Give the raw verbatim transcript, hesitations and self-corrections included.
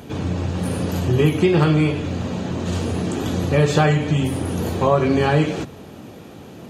लेकिन हमें S I T और न्यायिक